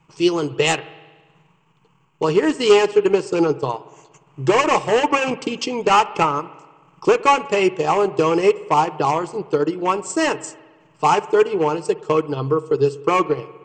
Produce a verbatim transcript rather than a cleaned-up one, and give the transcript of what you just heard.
feeling better. Well, here's the answer to Miz Linenthal. Go to whole brain teaching dot com, click on PayPal, and donate five dollars and thirty-one cents. five thirty-one is a code number for this program.